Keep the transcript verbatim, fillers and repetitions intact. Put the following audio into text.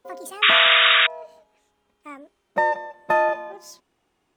funky sound. Um, oops.